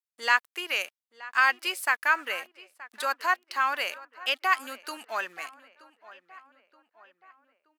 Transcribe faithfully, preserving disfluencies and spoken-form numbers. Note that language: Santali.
ᱞᱟᱹᱠᱛᱤ ᱨᱮ ᱟᱨᱡᱤ ᱥᱟᱠᱟᱢ ᱨᱮ ᱡᱚᱛᱷᱟᱛ ᱴᱷᱟᱶ ᱨᱮ ᱮᱴᱟᱜ ᱧᱩᱛᱩᱢ ᱚᱞ ᱢᱮ ᱾